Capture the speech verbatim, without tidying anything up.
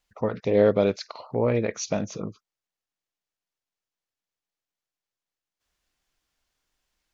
Airport there, but it's quite expensive.